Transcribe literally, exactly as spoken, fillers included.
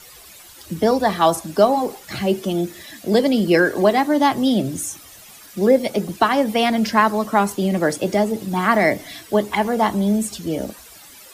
build a house, go hiking, live in a yurt, whatever that means. Live, buy a van and travel across the universe. It doesn't matter, whatever that means to you.